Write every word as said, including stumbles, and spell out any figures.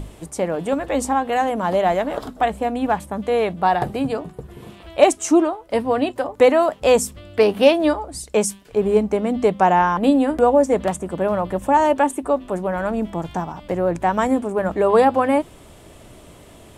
Yo me pensaba que era de madera, ya me parecía a mí bastante baratillo. Es chulo, es bonito, pero es pequeño, es evidentemente para niños. Luego es de plástico, pero bueno, que fuera de plástico, pues bueno, no me importaba. Pero el tamaño, pues bueno, lo voy a poner.